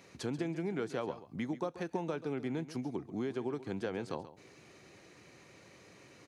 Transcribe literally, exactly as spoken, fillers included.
전쟁 중인 러시아와 미국과 패권 갈등을 빚는 중국을 우회적으로 견제하면서